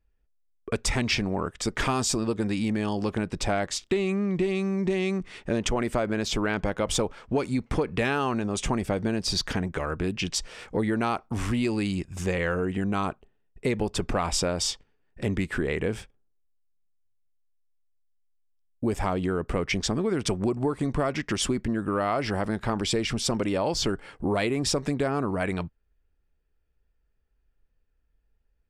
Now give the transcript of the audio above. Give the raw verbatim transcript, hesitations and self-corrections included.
attention work, to constantly looking at the email, looking at the text, ding, ding, ding, and then twenty-five minutes to ramp back up. So what you put down in those twenty-five minutes is kind of garbage. It's, or you're not really there. You're not able to process and be creative with how you're approaching something, whether it's a woodworking project or sweeping your garage or having a conversation with somebody else or writing something down or writing a